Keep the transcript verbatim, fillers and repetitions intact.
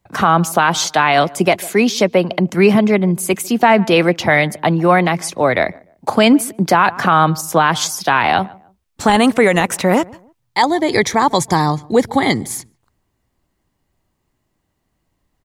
com slash style to get free shipping and three sixty-five day returns on your next order. Quince.com slash style. Planning for your next trip? Elevate your travel style with Quince.